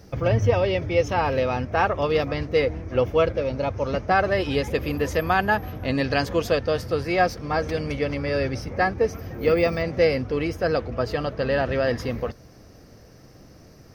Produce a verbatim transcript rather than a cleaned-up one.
La afluencia hoy empieza a levantar, obviamente lo fuerte vendrá por la tarde y este fin de semana, en el transcurso de todos estos días, más de un millón y medio de visitantes y obviamente en turistas la ocupación hotelera arriba del cien por ciento.